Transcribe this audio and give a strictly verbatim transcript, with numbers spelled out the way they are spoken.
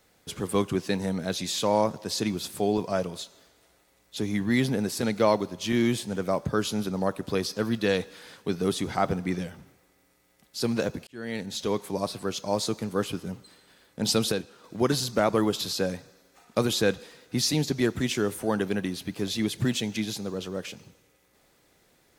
was provoked within him as he saw that the city was full of idols. So he reasoned in the synagogue with the Jews and the devout persons in the marketplace every day with those who happened to be there. Some of the Epicurean and Stoic philosophers also conversed with him, and some said, "What does this babbler wish to say?" Others said, "He seems to be a preacher of foreign divinities because he was preaching Jesus and the resurrection."